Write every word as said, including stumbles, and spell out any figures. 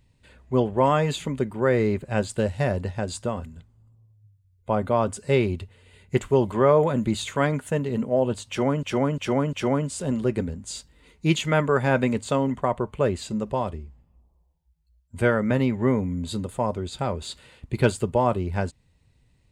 will rise from the grave as the head has done. By God's aid, it will grow and be strengthened in all its joint, joint, joint, joints and ligaments, each member having its own proper place in the body. There are many rooms in the Father's house, because the body has